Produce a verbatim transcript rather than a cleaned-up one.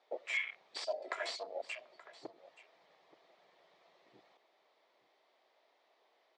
Set the crystal watch.